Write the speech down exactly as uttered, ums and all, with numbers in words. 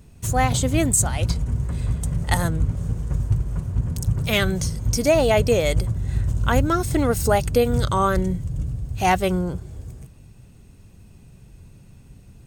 flash of insight. Um, and today I did. I'm often reflecting on having